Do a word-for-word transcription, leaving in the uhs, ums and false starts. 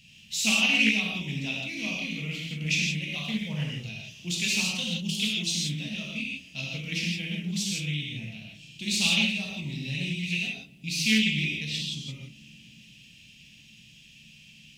सारी ये आपको मिल जाती है जो आपकी प्रिपरेशन के लिए काफी इंपॉर्टेंट होता है। उसके साथ साथ बूस्टर कोर्स मिलता है जो आपकी प्रिपरेशन के लिए बूस्ट करने के लिए आता है। तो ये सारी चीजें आपको मिल जाएगी एक जगह, इसीलिए